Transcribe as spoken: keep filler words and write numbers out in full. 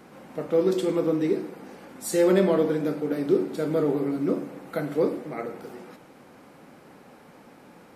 ಪಟ್ಟೋಲು ಚೂರ್ಣದೊಂದಿಗೆ ಸೇವನೆ ಮಾಡೋದ್ರಿಂದ ಕೂಡ ಇದು ಚರ್ಮ ರೋಗಗಳನ್ನು ಕಂಟ್ರೋಲ್ ಮಾಡುತ್ತದೆ.